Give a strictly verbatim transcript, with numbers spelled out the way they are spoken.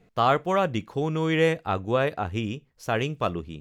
তাৰ পৰা দিখৌ নৈৰে আগুৱাই আহি চাৰিং পালোহি